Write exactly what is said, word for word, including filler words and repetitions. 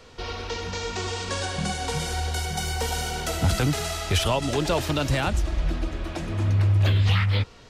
Achtung, wir schrauben runter auf hundert Hertz.